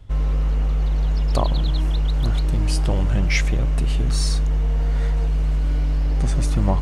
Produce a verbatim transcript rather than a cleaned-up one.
Dann, nachdem Stonehenge fertig ist. Das heißt, wir machen